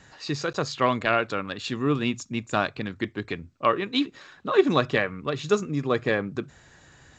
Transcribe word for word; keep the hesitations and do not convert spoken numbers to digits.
she's such a strong character, and like she really needs needs that kind of good booking, or even not even like um like she doesn't need like um the